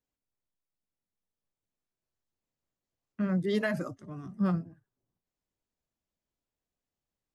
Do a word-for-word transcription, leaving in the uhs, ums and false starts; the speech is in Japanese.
うん、B ナイフだったかな。うん。